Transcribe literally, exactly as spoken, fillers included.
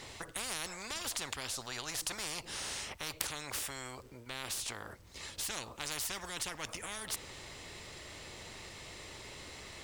and most impressively, at least to me, a Kung Fu master. So, as I said, we're going to talk about the arts.